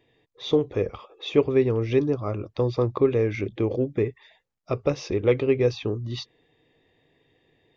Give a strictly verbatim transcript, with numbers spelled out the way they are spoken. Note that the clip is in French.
Son père, surveillant général dans un collège de Roubaix, a passé l'agrégation d'histoire.